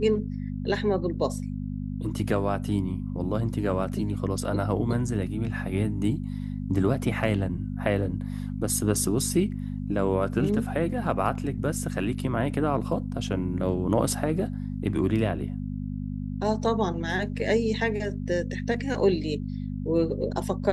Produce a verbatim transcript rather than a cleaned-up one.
لحمة بالبصل. انتي جوعتيني والله، انتي جوعتيني خلاص. انا هقوم انزل اجيب الحاجات دي دلوقتي حالا حالا. بس بس بصي، لو عطلت في مم. حاجة هبعتلك، بس خليكي معايا كده على الخط عشان لو ناقص حاجة ابقي قوليلي عليها. اه طبعا معاك، اي حاجة ت- تحتاجها قول لي وافكر